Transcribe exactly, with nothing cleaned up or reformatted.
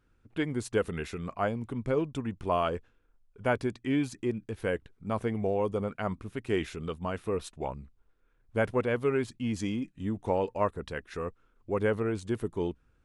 Accepting this definition, I am compelled to reply that it is in effect nothing more than an amplification of my first one, that whatever is easy you call architecture, whatever is difficult